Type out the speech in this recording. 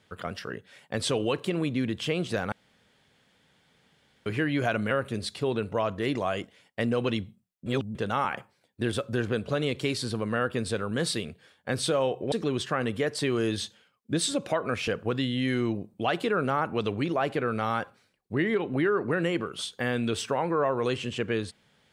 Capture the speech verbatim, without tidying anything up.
our country. And so what can we do to change that? So here you had Americans killed in broad daylight and nobody you know, deny. There's there's been plenty of cases of Americans that are missing. And so what I basically was trying to get to is this is a partnership, whether you like it or not, whether we like it or not, we're, we're, we're neighbors. And the stronger our relationship is,